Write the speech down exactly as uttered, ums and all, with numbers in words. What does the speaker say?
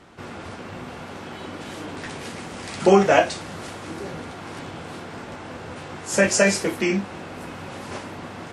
Bold that. Set size fifteen.